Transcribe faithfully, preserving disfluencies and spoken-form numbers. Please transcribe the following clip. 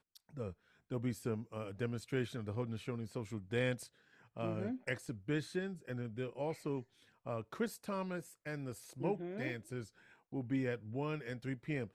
the there'll be some uh, demonstration of the Haudenosaunee social dance uh, mm-hmm. exhibitions, and then there'll also uh, Chris Thomas and the Smoke mm-hmm. Dancers will be at one and three p.m.